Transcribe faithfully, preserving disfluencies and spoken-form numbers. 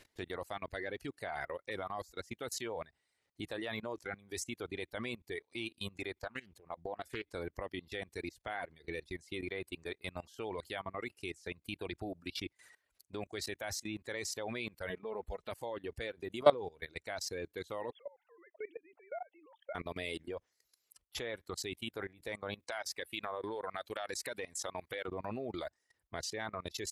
se glielo fanno pagare più caro, è la nostra situazione. Gli italiani inoltre hanno investito direttamente e indirettamente una buona fetta del proprio ingente risparmio che le agenzie di rating e non solo chiamano ricchezza in titoli pubblici. Dunque se i tassi di interesse aumentano il loro portafoglio perde di valore, le casse del tesoro soffrono e quelle dei privati non stanno meglio. Certo, se i titoli li tengono in tasca fino alla loro naturale scadenza non perdono nulla, ma se hanno necessità